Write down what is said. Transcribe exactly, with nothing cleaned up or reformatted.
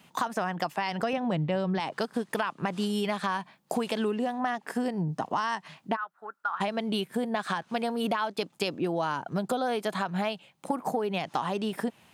ความสัมพันธ์กับแฟนก็ยังเหมือนเดิมแหละก็คือกลับมาดีนะคะคุยกันรู้เรื่องมากขึ้นแต่ว่าดาวพุธต่อให้มันดีขึ้นนะคะมันยังมีดาวเจ็บๆอยู่อ่ะมันก็เลยจะทำให้พูดคุยเนี่ยต่อให้ดีขึ้น